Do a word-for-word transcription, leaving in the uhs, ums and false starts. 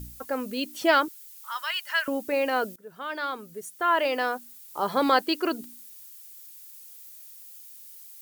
अस्माकं वीथ्याम् अवैधरूपेण गृहाणां विस्तारेण अहम् अतिक्रुद्धः।